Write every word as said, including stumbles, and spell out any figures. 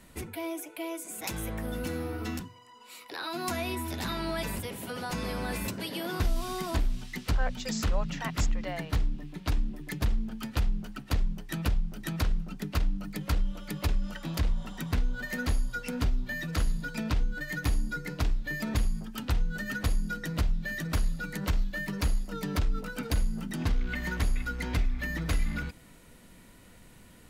Crazy, crazy, sexy, cool. And I'm wasted, I'm wasted from only once for you. Purchase your tracks today.